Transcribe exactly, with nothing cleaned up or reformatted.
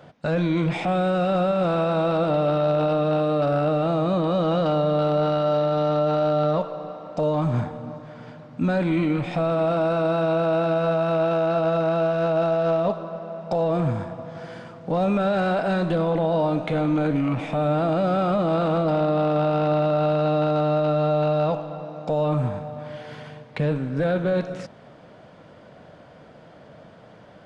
الحاقة ما الحاقة وما أدراك ما الحاقة كذبت